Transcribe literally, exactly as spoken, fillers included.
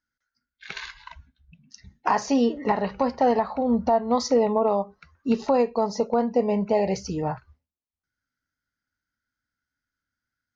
Así, la respuesta de la Junta no se demoró y fue consecuentemente agresiva.